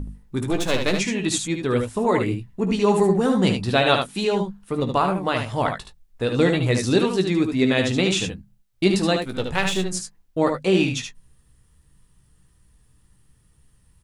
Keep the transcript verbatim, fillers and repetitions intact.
with which I venture to dispute their authority would be overwhelming did I not feel, from the bottom of my heart, that learning has little to do with the imagination, intellect with the passions, or age